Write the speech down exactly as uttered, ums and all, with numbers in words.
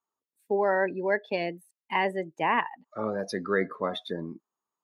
for your kids as a dad? Oh, that's a great question.